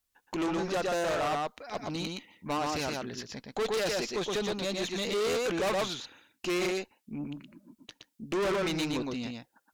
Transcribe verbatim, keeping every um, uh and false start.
Clone जाता है और आप अपनी वहां से हेल्प ले सकते हैं। कुछ ऐसे क्वेश्चन होते हैं जिसमें एक लफ्ज के डुअल मीनिंग होती है,